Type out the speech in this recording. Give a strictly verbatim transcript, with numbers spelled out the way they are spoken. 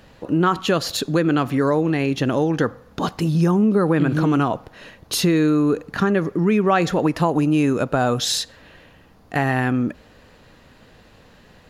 not just women of your own age and older, but the younger women mm-hmm. coming up, to kind of rewrite what we thought we knew about um,